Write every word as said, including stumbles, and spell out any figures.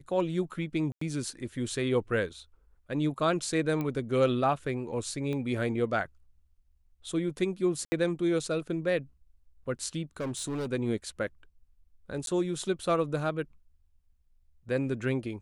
They call you creeping Jesus if you say your prayers, and you can't say them with a girl laughing or singing behind your back. So you think you'll say them to yourself in bed, but sleep comes sooner than you expect, and so you slips out of the habit. Then the drinking.